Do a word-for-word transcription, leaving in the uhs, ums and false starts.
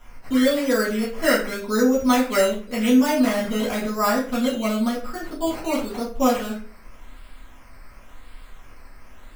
Familiarity of character grew with my growth, and in my manhood I derived from it one of my principal sources of pleasure.